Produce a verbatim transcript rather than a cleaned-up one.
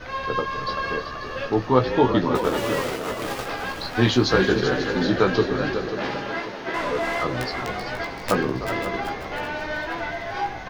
方ってましたね。僕は飛行機の中で練習されててにじかんちょっとやったんですけど、多分